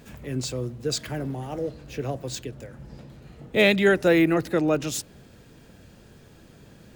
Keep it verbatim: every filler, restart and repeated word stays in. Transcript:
And so this kind of model should help us get there. And you're at the North Dakota Legislature